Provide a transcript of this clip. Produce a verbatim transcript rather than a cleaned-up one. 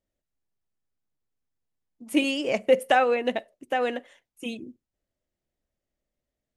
Sí, está buena, está buena. Sí,